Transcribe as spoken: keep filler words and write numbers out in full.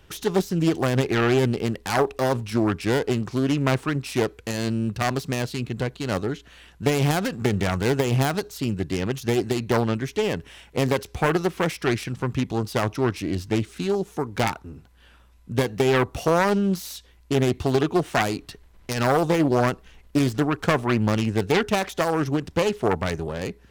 Most of us in the Atlanta area and, and out of Georgia, including my friend Chip and Thomas Massey in Kentucky and others, they haven't been down there. They haven't seen the damage. They they don't understand. And that's part of the frustration from people in South Georgia is they feel forgotten, that they are pawns in a political fight, and all they want is the recovery money that their tax dollars went to pay for, by the way.